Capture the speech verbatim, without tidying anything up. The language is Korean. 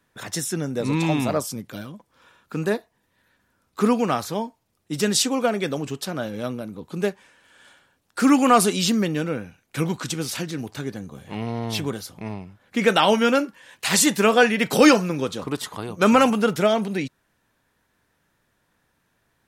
같이 쓰는 데서 음. 처음 살았으니까요. 근데 그러고 나서 이제는 시골 가는 게 너무 좋잖아요. 여행 가는 거. 근데 그러고 나서 이십몇 년을 결국 그 집에서 살질 못하게 된 거예요. 음. 시골에서. 음. 그러니까 나오면은 다시 들어갈 일이 거의 없는 거죠. 그렇지, 거의 없죠. 웬만한 분들은 들어가는 분도 있...